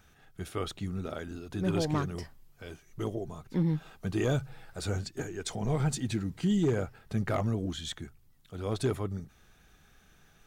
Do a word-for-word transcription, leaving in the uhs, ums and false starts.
ved førstgivende lejlighed, og det er med det, der sker nu. Ja, med råmagt. Mm-hmm. Men det er, altså, jeg, jeg tror nok, hans ideologi er den gamle russiske, og det er også derfor, den